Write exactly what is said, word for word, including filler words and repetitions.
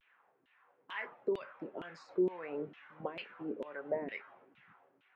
I thought the unscrewing might be automatic.